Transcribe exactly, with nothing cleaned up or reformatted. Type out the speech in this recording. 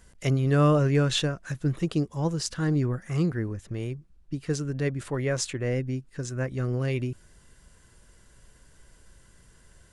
And you know, Alyosha, I've been thinking all this time you were angry with me because of the day before yesterday, because of that young lady.